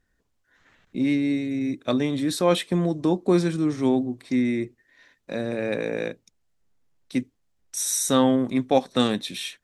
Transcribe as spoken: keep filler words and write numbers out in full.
E além disso, eu acho que mudou coisas do jogo que, é, que são importantes.